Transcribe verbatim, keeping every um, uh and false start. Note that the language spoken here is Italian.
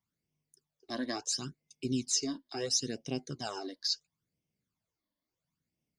La ragazza inizia a essere attratta da Alex.